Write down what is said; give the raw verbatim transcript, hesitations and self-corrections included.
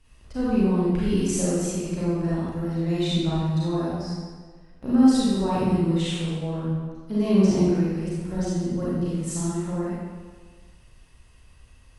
Toby wanted peace so as he could go about preservation by his toils. But most of the white men wished for war, and they was angry because the president wouldn't give the sign for it.